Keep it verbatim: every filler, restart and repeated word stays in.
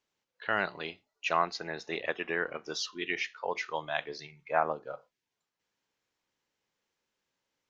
Currently, Johnson is the editor of the Swedish cultural magazine Galago.